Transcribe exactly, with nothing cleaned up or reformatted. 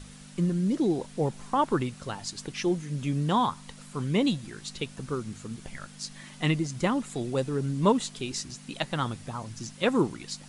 In the middle or propertied classes, the children do not, for many years, take the burden from the parents, and it is doubtful whether in most cases the economic balance is ever reestablished.